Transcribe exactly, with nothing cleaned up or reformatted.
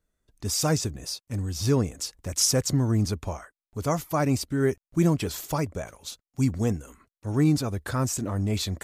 Decisiveness and resilience that sets Marines apart. With our fighting spirit, we don't just fight battles, we win them. Marines are the constant our nation